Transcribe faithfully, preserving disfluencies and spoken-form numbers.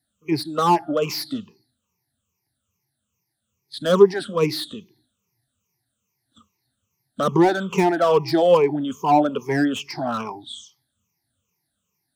is not wasted. It's never just wasted. My brethren, count it all joy when you fall into various trials.